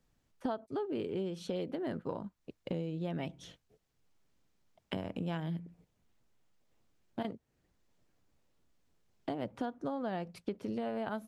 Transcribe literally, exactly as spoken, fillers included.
Tatlı bir e, şey değil mi bu e, yemek? E, yani ben evet tatlı olarak tüketiliyor ve